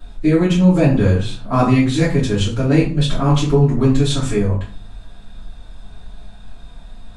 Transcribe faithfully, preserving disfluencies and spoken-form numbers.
The original vendors are the executors of the late Mister Archibald Winter Suffield.